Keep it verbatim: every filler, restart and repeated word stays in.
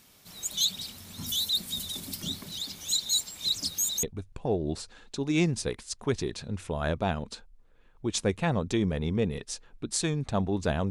it with poles till the insects quit it and fly about, which they cannot do many minutes, but soon tumble down